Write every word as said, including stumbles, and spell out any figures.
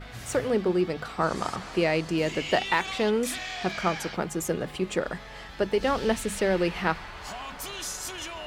certainly believe in karma, the idea that the actions have consequences in the future, but they don't necessarily have